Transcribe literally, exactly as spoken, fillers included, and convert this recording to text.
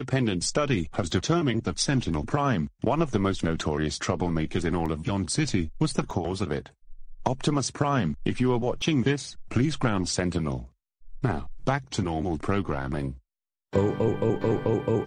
independent study has determined that Sentinel Prime, one of the most notorious troublemakers in all of Yon City, was the cause of it. Optimus Prime, if you are watching this, please ground Sentinel. Now, back to normal programming. Oh oh oh oh oh oh